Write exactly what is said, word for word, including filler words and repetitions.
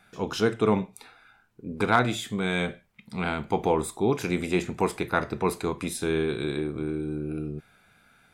o grze, którą graliśmy po polsku, czyli widzieliśmy polskie karty, polskie opisy